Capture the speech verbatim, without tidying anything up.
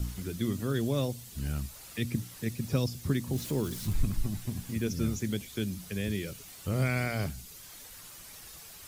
that do it very well. Yeah. It can it can tell some pretty cool stories. He just yeah. doesn't seem interested in, in any of it. Ah.